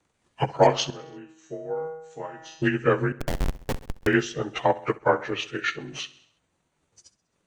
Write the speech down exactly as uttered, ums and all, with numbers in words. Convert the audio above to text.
Approximately four flights leave every base and top departure stations.